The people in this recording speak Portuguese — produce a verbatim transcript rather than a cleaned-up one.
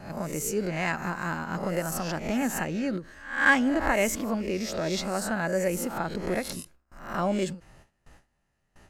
acontecido, né, a, a condenação já tenha saído, ainda parece que vão ter histórias relacionadas a esse fato por aqui. Ao mesmo